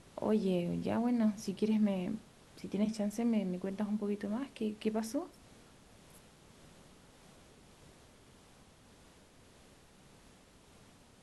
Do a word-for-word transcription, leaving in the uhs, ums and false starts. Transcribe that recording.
Oye, ya bueno, si quieres me, si tienes chance me, me cuentas un poquito más, ¿qué, qué pasó?